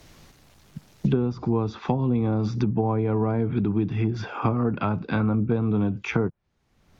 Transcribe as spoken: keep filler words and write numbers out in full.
Dusk was falling as the boy arrived with his herd at an abandoned church.